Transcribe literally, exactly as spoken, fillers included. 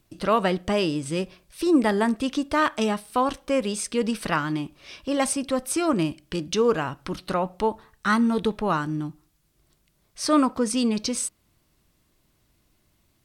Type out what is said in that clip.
Trova il paese fin dall'antichità è a forte rischio di frane e la situazione peggiora purtroppo anno dopo anno. Sono così necessari